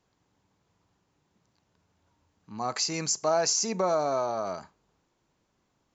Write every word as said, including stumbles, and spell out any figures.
максим спасибо